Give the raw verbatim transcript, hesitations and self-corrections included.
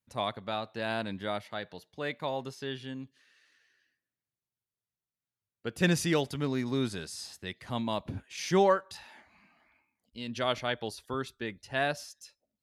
talk about that and Josh Heupel's play call decision. But Tennessee ultimately loses. They come up short in Josh Heupel's first big test.